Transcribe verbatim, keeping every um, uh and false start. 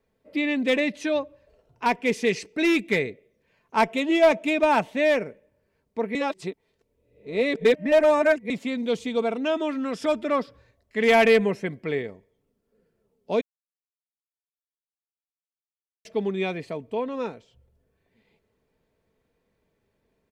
Tienen derecho a que se explique, a que diga qué va a hacer. Porque ya, eh, primero ahora diciendo, si gobernamos nosotros, crearemos empleo. Hoy comunidades autónomas